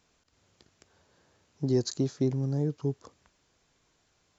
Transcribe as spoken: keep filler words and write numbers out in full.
детские фильмы на ютуб